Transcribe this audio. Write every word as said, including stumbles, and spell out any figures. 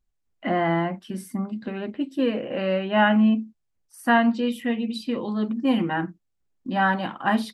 Ee, kesinlikle öyle. Peki e, yani sence şöyle bir şey olabilir mi? Yani aşk